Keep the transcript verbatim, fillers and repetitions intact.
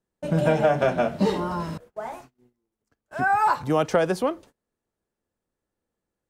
Wow. What? Do you want to try this one?